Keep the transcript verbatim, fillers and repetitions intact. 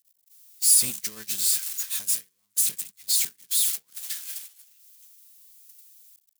Saint George's has a long-standing history of sport.